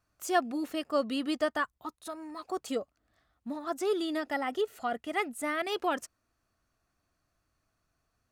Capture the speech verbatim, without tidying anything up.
राज्य बुफेको विविधता अचम्मको थियो! म अझै लिनका लागि फर्केर जानैपर्छ।